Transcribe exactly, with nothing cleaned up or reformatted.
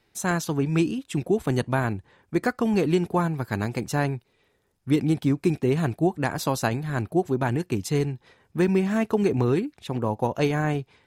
xa so với Mỹ, Trung Quốc và Nhật Bản về các công nghệ liên quan và khả năng cạnh tranh. Viện Nghiên cứu Kinh tế Hàn Quốc đã so sánh Hàn Quốc với ba nước kể trên về mười hai công nghệ mới, trong đó có a i,